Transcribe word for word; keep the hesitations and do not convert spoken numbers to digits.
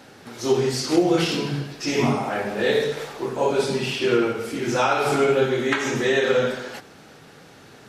so historischen Thema einlädt und ob es nicht äh, viel saalfüllender gewesen wäre,